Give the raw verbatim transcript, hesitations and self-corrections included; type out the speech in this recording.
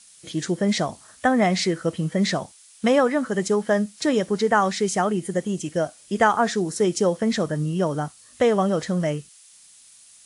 提出分手，当然是和平分手，没有任何的纠纷。这也不知道是小李子的第几个一到二十五岁就分手的女友了，被网友称为